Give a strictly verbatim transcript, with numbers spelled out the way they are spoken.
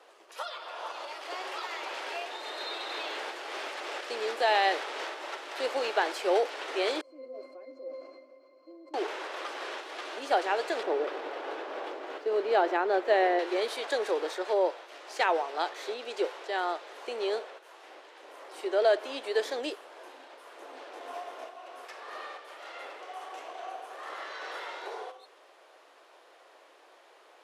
丁宁在最后一板球连续反手李晓霞的正手位，最后李晓霞呢在连续正手的时候下网了，十一比九，这样丁宁取得了第一局的胜利。